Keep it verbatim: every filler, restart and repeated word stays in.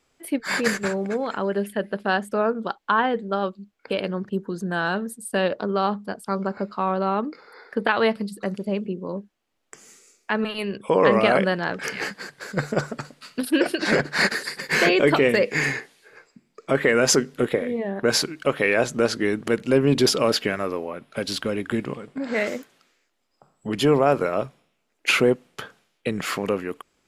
To be normal, I would have said the first one, but I love getting on people's nerves. So a laugh that sounds like a car alarm, because that way I can just entertain people. I mean, All and get on right. their nerves, yeah. Stay Okay. toxic. Okay, that's a, okay. Yeah. That's okay, that's that's good. But let me just ask you another one. I just got a good one. Okay. Would you rather trip in front of your